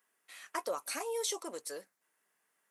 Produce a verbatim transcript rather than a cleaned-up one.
あとは観葉植物